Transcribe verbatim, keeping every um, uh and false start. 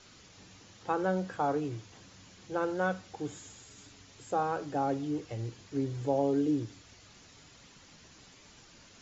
Panang Curry, Nanakusa Gayu and Ravioli